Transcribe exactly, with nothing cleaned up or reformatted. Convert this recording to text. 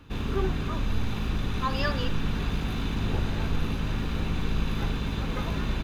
เอางี้เอางี้